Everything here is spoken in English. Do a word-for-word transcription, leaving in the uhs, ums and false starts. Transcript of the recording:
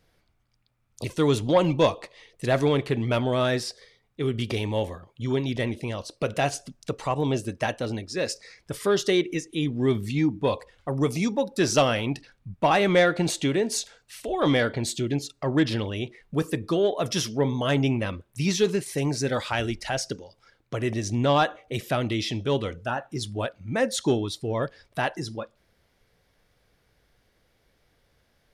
If there was one book that everyone could memorize, it would be game over. You wouldn't need anything else. But that's the, the problem is that that doesn't exist. The First Aid is a review book, a review book designed by American students for American students originally, with the goal of just reminding them, these are the things that are highly testable. But it is not a foundation builder. That is what med school was for. That is what